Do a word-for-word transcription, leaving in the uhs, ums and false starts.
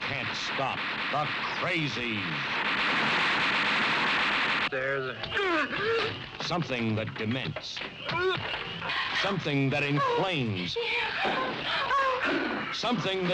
Can't stop the crazies. There's a... something that dements. Something that inflames. Something that